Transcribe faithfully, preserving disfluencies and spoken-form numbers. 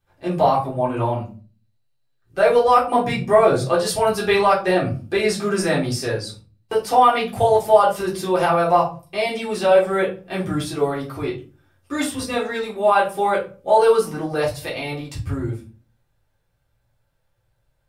embark and want it on. They were like my big bros. I just wanted to be like them, be as good as them, he says. The time he'd qualified for the tour, however, Andy was over it and Bruce had already quit. Bruce was never really wired for it, while there was little left for Andy to prove.